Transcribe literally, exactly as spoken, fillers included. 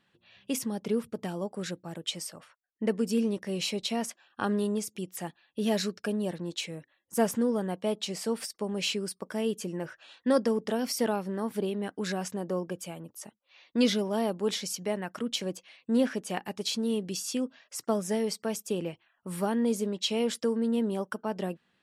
И смотрю в потолок уже пару часов. До будильника еще час, а мне не спится, я жутко нервничаю. Заснула на пять часов с помощью успокоительных, но до утра все равно время ужасно долго тянется. Не желая больше себя накручивать, нехотя, а точнее без сил, сползаю с постели. В ванной замечаю, что у меня мелко подрагивает.